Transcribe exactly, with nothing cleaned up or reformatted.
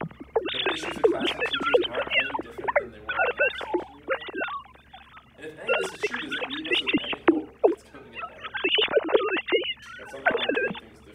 The issues of classical teachers aren't any different than they were in the last century ago. And if any of this is true, does it leave us with any hope that it's going to get better? That somehow we're doing things differently?